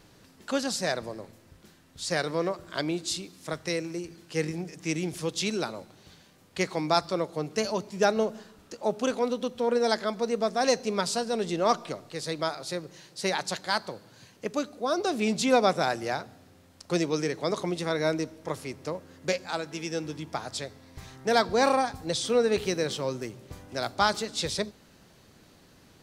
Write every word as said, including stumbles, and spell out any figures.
Cosa servono? Servono amici, fratelli che ti rinfocillano, che combattono con te o ti danno, oppure quando tu torni dal campo di battaglia ti massaggiano il ginocchio, che sei, sei, sei acciaccato. E poi quando vinci la battaglia, quindi vuol dire quando cominci a fare grande profitto, beh, alla dividendo di pace. Nella guerra nessuno deve chiedere soldi, nella pace c'è sempre